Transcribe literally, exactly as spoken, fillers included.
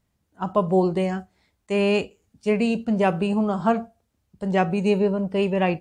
ਆਪਾਂ ਬੋਲਦੇ ਹਾਂ। ਅਤੇ ਜਿਹੜੀ ਪੰਜਾਬੀ ਹੁਣ ਹਰ ਪੰਜਾਬੀ ਦੇ ਵੀ ਕਈ ਵੈਰਾਈਟੀ